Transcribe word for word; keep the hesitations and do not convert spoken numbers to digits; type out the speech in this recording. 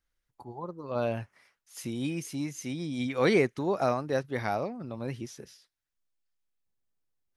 Córdoba. Sí, sí, sí. Y oye, ¿tú a dónde has viajado? No me dijiste.